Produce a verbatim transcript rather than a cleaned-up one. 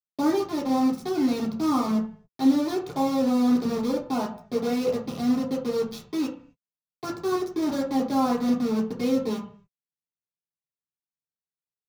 Starting along some named Tom, and they lived all alone in a little hut away at the end of the village street, for Tom's mother had died when he was a baby.